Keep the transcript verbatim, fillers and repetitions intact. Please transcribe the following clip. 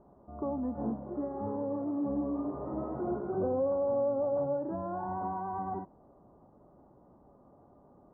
come tu sei.